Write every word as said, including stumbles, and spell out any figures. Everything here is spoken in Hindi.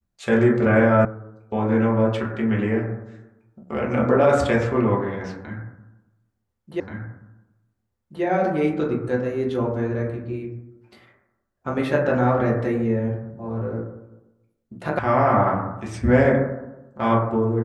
चल ही तो रहा है यार। बहुत दिनों बाद छुट्टी मिली है, वरना बड़ा स्ट्रेसफुल हो गया है इसमें। या- यार यही तो दिक्कत है ये जॉब वगैरह की कि हमेशा तनाव रहता ही है। और थका। हाँ, इसमें आप बोलो